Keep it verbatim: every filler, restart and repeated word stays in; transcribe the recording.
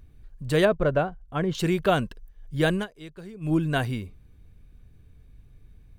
जयाप्रदा आणि श्रीकांत यांना एकही मूल नाही.